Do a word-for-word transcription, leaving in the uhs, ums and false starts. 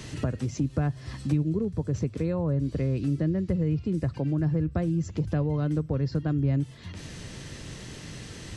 Participa de un grupo que se creó entre intendentes de distintas comunas del país que está abogando por eso también.